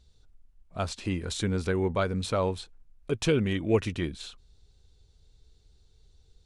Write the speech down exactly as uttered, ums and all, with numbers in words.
asked he as soon as they were by themselves. "Tell me what it is."